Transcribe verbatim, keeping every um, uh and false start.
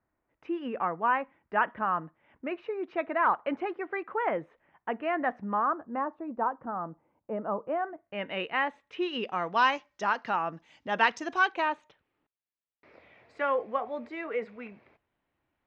T E R Y dot com. Make sure you check it out and take your free quiz. Again, that's mom mastery dot com. M O M M A S T E R Y dot com. Now back to the podcast. So what we'll do is we